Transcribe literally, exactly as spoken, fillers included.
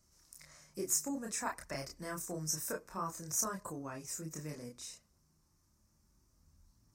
Its former trackbed now forms a footpath and cycleway through the village.